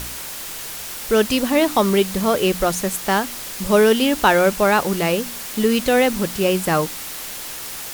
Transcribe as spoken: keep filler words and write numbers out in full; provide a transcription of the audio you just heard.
প্ৰতিভাৰে সমৃদ্ধ এই প্ৰচেষ্টা ভৰলীৰ পাৰৰ পৰা ওলাই লুইতৰে ভটিয়াই যাওক।